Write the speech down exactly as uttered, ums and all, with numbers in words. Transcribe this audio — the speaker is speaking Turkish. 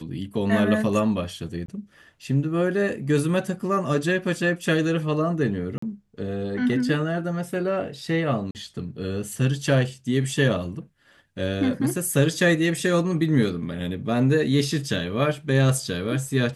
İlk onlarla Evet. falan başladıydım. Şimdi böyle gözüme takılan acayip acayip çayları falan deniyorum. Ee, Hı hı. geçenlerde mesela şey almıştım. Ee, sarı çay diye bir şey aldım. Hı Ee, hı. mesela sarı çay diye bir şey olduğunu bilmiyordum ben. Yani bende yeşil çay var, beyaz çay var, siyah